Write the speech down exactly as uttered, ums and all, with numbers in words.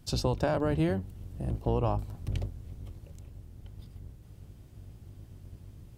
It's this little tab right here, and pull it off.